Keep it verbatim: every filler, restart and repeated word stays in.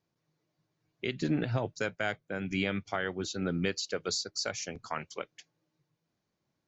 It didn't help that back then the empire was in the midst of a succession conflict.